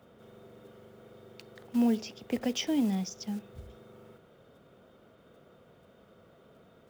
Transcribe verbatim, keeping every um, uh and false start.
мультики пикачу и настя